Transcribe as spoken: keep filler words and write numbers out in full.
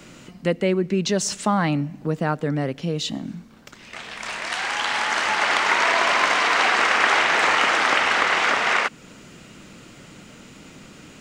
that they would be just fine without their medication.